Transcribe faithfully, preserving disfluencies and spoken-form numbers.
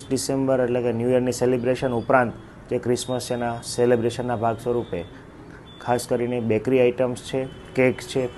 December એટલે કે new યરની celebration ઉપરાંત જે ક્રિસમસ છે એના સેલિબ્રેશનના ભાગ સ્વરૂપે ખાસ કરીને બેકરી આઇટમ્સ છે, કેક છે,